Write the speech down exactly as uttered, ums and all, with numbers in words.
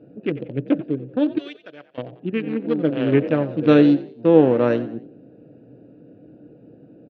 意見とかめっちゃですよね。東京行ったらやっぱ入れる分だけ入れちゃうんで。取材とライブ